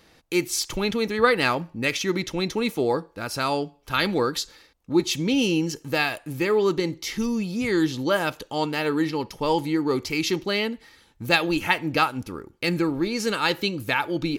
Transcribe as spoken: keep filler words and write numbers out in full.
It's twenty twenty-three right now. Next year will be twenty twenty-four. That's how time works, which means that there will have been two years left on that original twelve-year rotation plan that we hadn't gotten through. And the reason I think that will be